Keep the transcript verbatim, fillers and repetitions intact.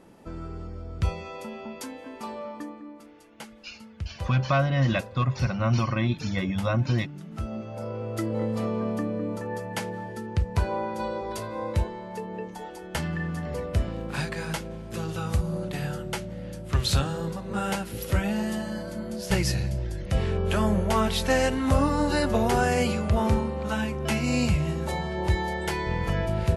Fue padre del actor Fernando Rey y ayudante de some of my friends. They said, don't watch that movie, boy, you won't like the end.